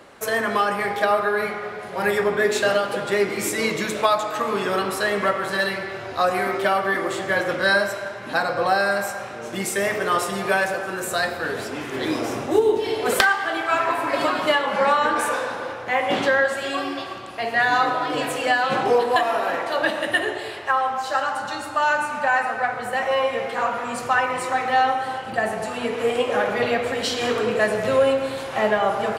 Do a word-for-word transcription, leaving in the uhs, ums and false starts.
saying I'm out here in Calgary. Want to give a big shout out to J B C, Juicebox Crew, you know what I'm saying, representing out here in Calgary. Wish you guys the best. Had a blast. Be safe, and I'll see you guys up in the ciphers. Peace. Woo! What's up, Honey Rocker from the Hookdown Bronx and New Jersey, and now A T L. um, shout out to Juicebox. You guys are representing. You're Calgary's finest right now. You guys are doing your thing. I really appreciate what you guys are doing. And um,